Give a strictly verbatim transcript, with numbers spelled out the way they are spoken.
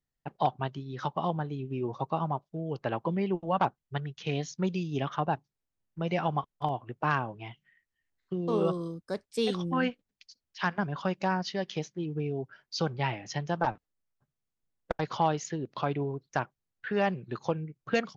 แบบออกมาดีเขาก็เอามารีวิวเขาก็เอามาพูดแต่เราก็ไม่รู้ว่าแบบมันมีเคสไม่ดีแล้วเขาแบบไม่ได้เอามาออกหรือเปล่าไงคือเออก็จริงไม่ค่อยฉันอะไม่ค่อยกล้าเชื่อเคสรีวิวส่วนใหญ่อะฉันจะแบบไปคอยสืบคอยดูจากเพื่อนหรือคนเพื่อนของ